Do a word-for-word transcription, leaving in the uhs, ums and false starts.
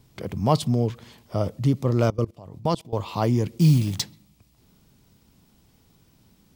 at a much more uh, deeper level for much more higher yield.